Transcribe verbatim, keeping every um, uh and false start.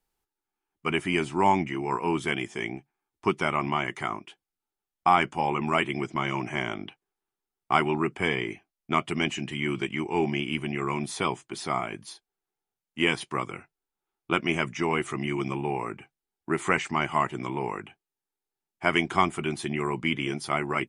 But if he has wronged you or owes anything, put that on my account. I, Paul, am writing with my own hand. I will repay, not to mention to you that you owe me even your own self besides. Yes, brother, let me have joy from you in the Lord. Refresh my heart in the Lord. Having confidence in your obedience, I write